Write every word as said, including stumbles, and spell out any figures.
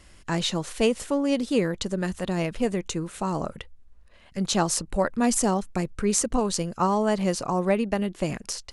I shall faithfully adhere to the method I have hitherto followed, and shall support myself by presupposing all that has already been advanced.